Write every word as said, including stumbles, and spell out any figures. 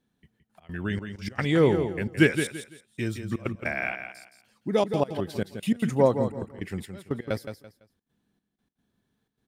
I'm your ring Johnny O, and this is Bloodbath. We'd also like to extend a huge welcome to our patrons, special guests,